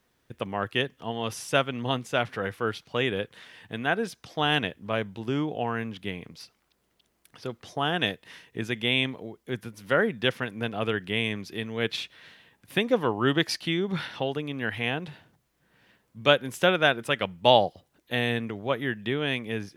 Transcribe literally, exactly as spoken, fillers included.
hit the market almost seven months after I first played it, and that is Planet by Blue Orange Games. So Planet is a game that's very different than other games, in which, think of a Rubik's Cube holding in your hand, but instead of that, it's like a ball. And what you're doing is